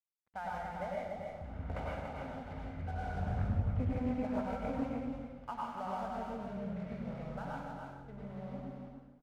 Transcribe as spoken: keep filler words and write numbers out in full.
sayende kesinlikle asla